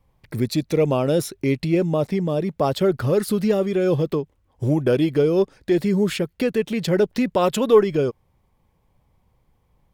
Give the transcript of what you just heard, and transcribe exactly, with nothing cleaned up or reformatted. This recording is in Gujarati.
એક વિચિત્ર માણસ એ.ટી.એમ.માંથી મારી પાછળ ઘર સુધી આવી રહ્યો હતો. હું ડરી ગયો તેથી હું શક્ય તેટલી ઝડપથી પાછો દોડી ગયો.